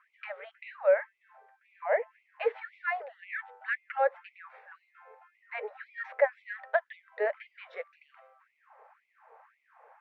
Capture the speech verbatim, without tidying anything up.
every viewer, or if you find large blood clots in your flow, then you must consult a doctor immediately.